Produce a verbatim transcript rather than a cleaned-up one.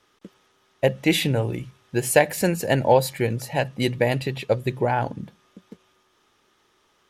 Additionally, the Saxons and Austrians had the advantage of the ground.